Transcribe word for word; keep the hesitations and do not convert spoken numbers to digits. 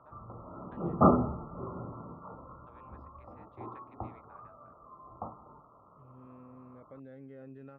अपन जाएंगे अंजना